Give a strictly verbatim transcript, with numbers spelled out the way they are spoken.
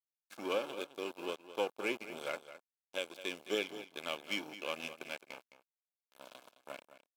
truer that those who are cooperating with us have the same values and our views on international uh, right.